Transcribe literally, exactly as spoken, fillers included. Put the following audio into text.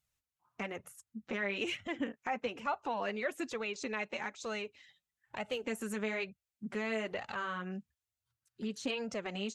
and it's very, I think, helpful in your situation. I think actually, I think this is a very good um, I Ching divination